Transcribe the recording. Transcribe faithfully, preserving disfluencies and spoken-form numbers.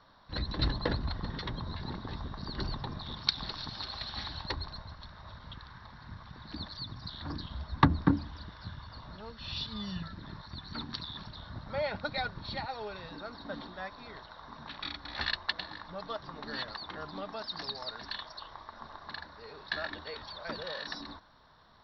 No shoot. Man, look how shallow it is. I'm touching back here. My butt's on the ground, or my butt's in the water. Dude, it's not the day to try this.